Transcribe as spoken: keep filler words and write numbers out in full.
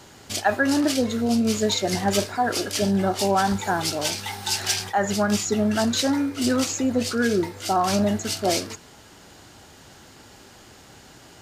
Every individual musician has a part within the whole ensemble. As one student mentioned, you will see the groove falling into place.